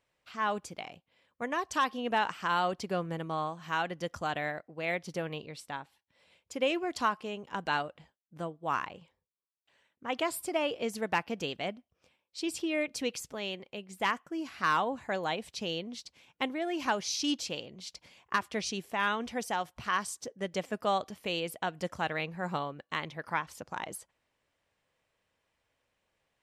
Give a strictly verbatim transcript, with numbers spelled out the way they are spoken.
how today. We're not talking about how to go minimal, how to declutter, where to donate your stuff. Today, we're talking about the why. My guest today is Rebecca David. She's here to explain exactly how her life changed and really how she changed after she found herself past the difficult phase of decluttering her home and her craft supplies.